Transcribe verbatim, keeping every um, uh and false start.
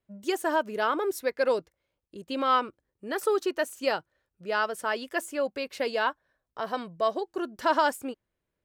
अद्य सः विरामं स्व्यकरोत् इति मां न सूचितस्य व्यावसायिकस्य उपेक्षया अहं बहु क्रुद्धः अस्मि।